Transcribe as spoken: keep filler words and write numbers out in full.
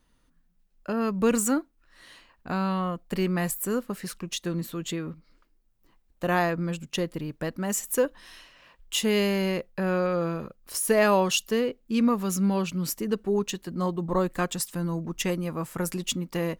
А, бърза. А, три месеца, в изключителни случаи трае между четири и пет месеца, че а, все още има възможности да получат едно добро и качествено обучение в различните